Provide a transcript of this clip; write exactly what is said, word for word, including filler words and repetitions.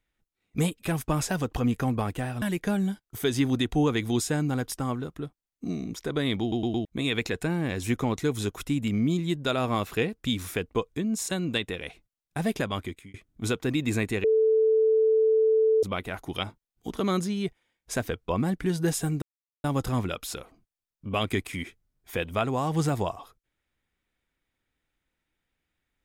Mais quand vous pensez à votre premier compte bancaire, là, à l'école, là, vous faisiez vos dépôts avec vos scènes dans la petite enveloppe, là. Hum, c'était bien beau. Mais avec le temps, ce vieux compte-là vous a coûté des milliers de dollars en frais, puis vous ne faites pas une scène d'intérêt. Avec la Banque Q, vous obtenez des intérêts bancaires courants. Autrement dit, ça fait pas mal plus de scènes dans votre enveloppe, ça. Banque Q, faites valoir vos avoirs.